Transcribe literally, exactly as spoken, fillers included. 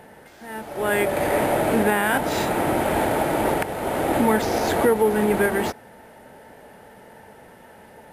Map like that. More scribble than you've ever seen.